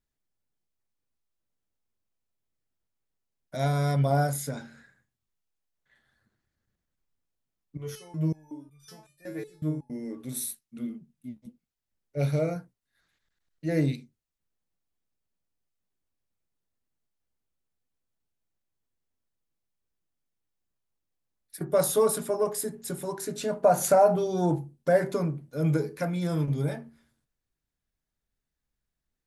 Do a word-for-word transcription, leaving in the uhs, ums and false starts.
Ah, massa. No show do, no show que teve aqui do, dos, do, do- aham. E aí? Você passou, você falou que você, você falou que você tinha passado perto anda, caminhando, né?